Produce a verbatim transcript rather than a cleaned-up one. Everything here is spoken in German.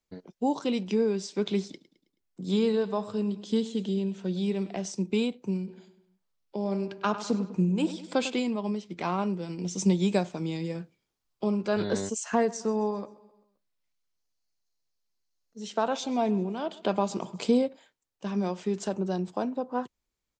hochreligiös, wirklich jede Woche in die Kirche gehen, vor jedem Essen beten und absolut nicht verstehen, warum ich vegan bin. Das ist eine Jägerfamilie. Und dann ist Mhm. es halt so, also ich war da schon mal einen Monat, da war es dann auch okay. Da haben wir auch viel Zeit mit seinen Freunden verbracht.